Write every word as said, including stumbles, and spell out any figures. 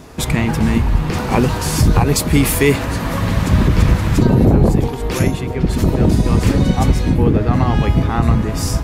Just came to me, Alex, Alex P. Fit. It was great. She gave us some filthy gossip. Honestly, boys, I don't know if I can on this.